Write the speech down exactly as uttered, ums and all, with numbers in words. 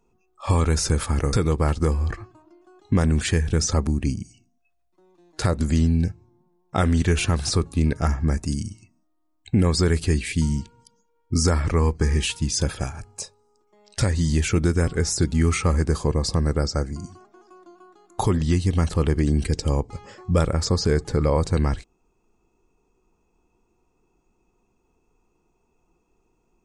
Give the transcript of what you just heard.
حارس فرا صدا بردار منوشهر صبوری، تدوین امیر شمس الدین احمدی، ناظر کیفی زهرا بهشتی صفت، تهیه شده در استودیو شاهد خراسان رضوی. کلیه مطالب این کتاب بر اساس اطلاعات مرکزی